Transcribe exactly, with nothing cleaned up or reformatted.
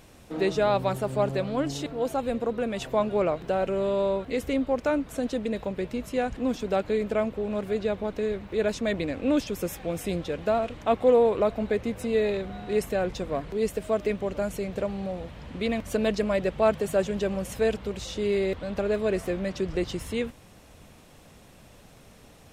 Deja a avansat foarte mult și o să avem probleme și cu Angola, dar este important să încep bine competiția. Nu știu, dacă intram cu Norvegia poate era și mai bine. Nu știu să spun sincer, dar acolo la competiție este altceva. Este foarte important să intrăm bine, să mergem mai departe, să ajungem în sferturi și într-adevăr este meciul decisiv.